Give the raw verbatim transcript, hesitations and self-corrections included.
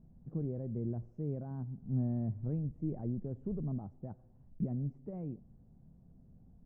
Corriere della Sera, eh, Renzi aiuta il Sud ma basta pianistei.